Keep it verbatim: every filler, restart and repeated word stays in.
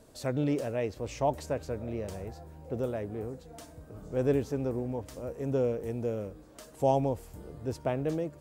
suddenly arise, for shocks that suddenly arise to the livelihoods, whether it's in the room of, uh, in the in the form of this pandemic